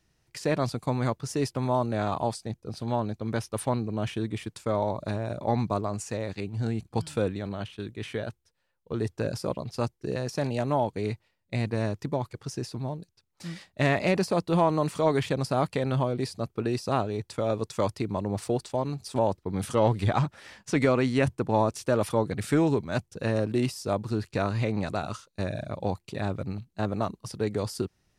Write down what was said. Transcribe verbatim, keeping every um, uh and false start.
Sedan så kommer vi ha precis de vanliga avsnitten som vanligt. De bästa fonderna tjugo tjugotvå, eh, ombalansering, hur gick portföljerna tjugo tjugoett och lite sådant. Så att eh, sen i januari är det tillbaka precis som vanligt. Mm. Eh, är det så att du har någon fråga och känner så här, okej okay, nu har jag lyssnat på Lisa här i två över två timmar, de har fortfarande inte svarat på min fråga, så går det jättebra att ställa frågan i forumet. Eh, Lisa brukar hänga där eh, och även, även andra, så det går super.